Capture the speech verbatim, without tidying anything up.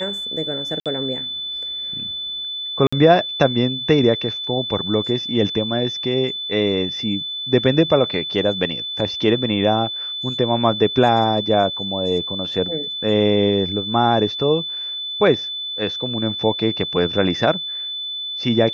de conocer Colombia? Colombia también te diría que es como por bloques y el tema es que eh, si depende para lo que quieras venir. O sea, si quieres venir a un tema más de playa, como de conocer Mm, eh, los mares, todo, pues es como un enfoque que puedes realizar. Si ya